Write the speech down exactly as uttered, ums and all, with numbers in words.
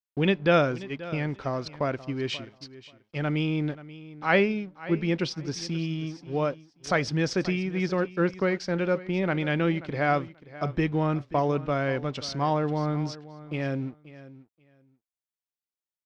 when it does, it can cause quite a few issues. And I mean, I would be interested to see what seismicity these earthquakes ended up being. I mean, I know you could have a big one followed by a bunch of smaller ones, and